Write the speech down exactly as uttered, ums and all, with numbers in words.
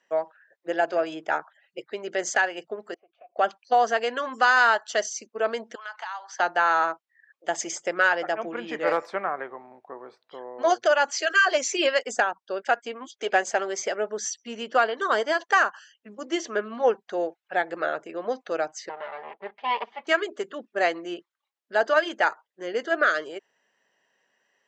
della tua vita e quindi pensare che comunque se c'è qualcosa che non va c'è sicuramente una causa da, da sistemare, da pulire. È un principio razionale comunque questo. Molto razionale, sì, esatto. Infatti molti pensano che sia proprio spirituale. No, in realtà il buddismo è molto pragmatico, molto razionale, perché effettivamente tu prendi la tua vita nelle tue mani